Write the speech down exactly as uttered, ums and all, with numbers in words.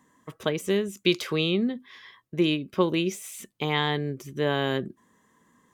places between the police and the